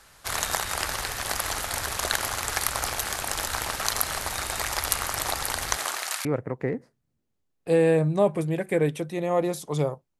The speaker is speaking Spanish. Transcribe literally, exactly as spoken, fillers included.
Bolívar, creo que es. Eh, no, pues mira que derecho tiene varias, o sea,